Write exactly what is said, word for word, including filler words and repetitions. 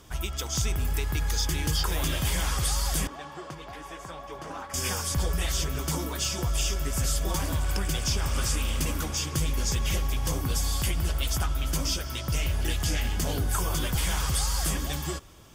I hit your city, that nigga still call the cops. Them real niggas is on your block. Cops call national guard, sharpshooters and SWAT. Bring the choppers in, negotiators and heavy rollers. Can't nothing stop me from shutting it down. The game over. Call the cops.